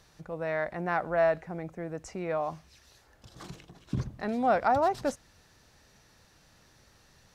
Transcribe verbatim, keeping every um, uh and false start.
there, and that red coming through the teal. And look, I like this.